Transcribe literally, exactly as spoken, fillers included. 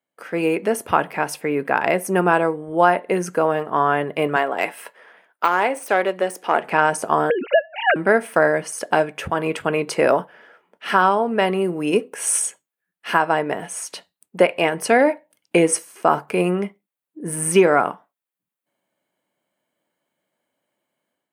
create this podcast for you guys, no matter what is going on in my life. I started this podcast on November first of twenty twenty-two. How many weeks have I missed? The answer is fucking zero.